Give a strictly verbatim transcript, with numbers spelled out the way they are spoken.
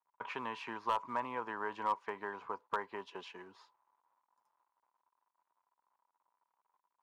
Production issues left many of the original figures with breakage issues.